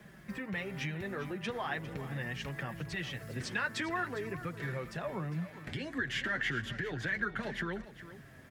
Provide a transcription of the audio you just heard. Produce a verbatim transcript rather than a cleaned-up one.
through May, June, and early July before the national competition. But it's not too early to book your hotel room. Gingrich Structures builds agricultural